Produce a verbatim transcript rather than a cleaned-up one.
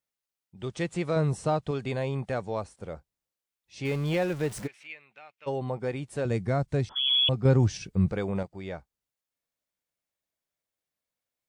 Duceți-vă în satul dinaintea voastră și în el veți găsi îndată o măgăriță legată și un măgăruș împreună cu ea.